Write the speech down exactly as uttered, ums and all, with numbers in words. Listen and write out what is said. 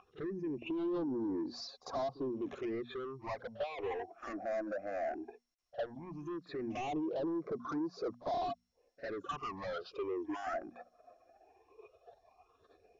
His imperial muse tosses the creation like a bauble from hand to hand, and uses it to embody any caprice of thought that is uppermost in his mind.